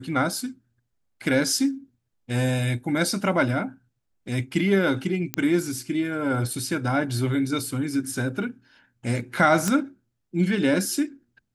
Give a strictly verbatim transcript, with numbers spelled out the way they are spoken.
que nasce, cresce, é, começa a trabalhar, é, cria, cria empresas, cria sociedades, organizações, etcétera. É, casa, envelhece